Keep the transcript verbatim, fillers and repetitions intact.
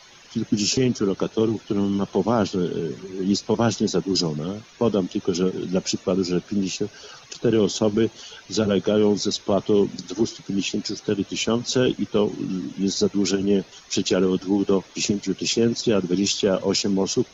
kilkudziesięciu lokatorów, którą ma poważne, jest poważnie zadłużona. Podam tylko, że dla przykładu, że pięćdziesiąt cztery osoby zalegają ze spłatą dwieście pięćdziesiąt cztery tysiące i to jest zadłużenie w przedziale od dwóch do dziesięciu tysięcy, a dwadzieścia osiem osób